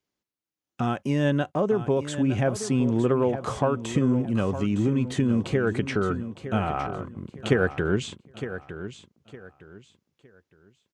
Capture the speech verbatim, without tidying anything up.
Uh, in other uh, books, in we have seen books, literal have cartoon, literal you know, cartoon, the Looney Tune you know, caricature, Looney Tune caricature uh, characters, characters, characters, characters.